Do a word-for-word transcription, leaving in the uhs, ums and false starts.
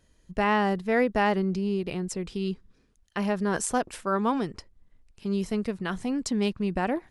"Bad, very bad indeed," answered he. "I have not slept for a moment. Can you think of nothing to make me better?"